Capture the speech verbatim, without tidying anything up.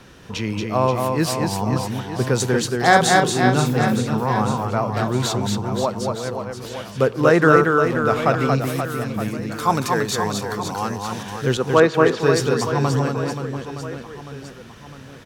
of Islam, because there's absolutely nothing in the Quran about Jerusalem whatsoever. But later, the hadith, the commentaries on the Quran, there's a place where it says that Muhammad